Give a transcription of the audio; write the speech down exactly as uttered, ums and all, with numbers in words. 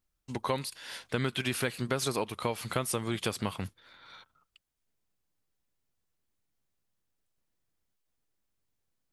bekommst, damit du dir vielleicht ein besseres Auto kaufen kannst, dann würde ich das machen.